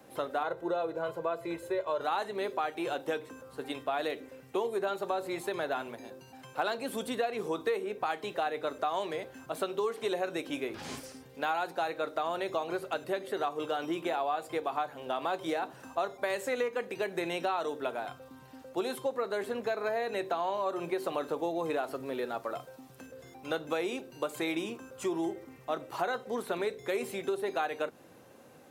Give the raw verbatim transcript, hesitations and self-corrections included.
सरदारपुरा विधानसभा seat से और राज्य में पार्टी अध्यक्ष सचिन पायलट टोंक विधानसभा सीट से मैदान में हैं। हालांकि सूची जारी होते ही पार्टी कार्यकर्ताओं में असंतोष की लहर देखी गई। नाराज कार्यकर्ताओं ने कांग्रेस अध्यक्ष राहुल गांधी के आवास के बाहर हंगामा किया और पैसे लेकर टिकट देने का आरोप लगाया। पुलिस को प्रदर्शन कर रहे नेताओं और उनके समर्थकों को हिरासत में लेना पड़ा। नदबई, बसेड़ी, चुरू और भरतपुर समेत कई सीटों से कार्यकर्ता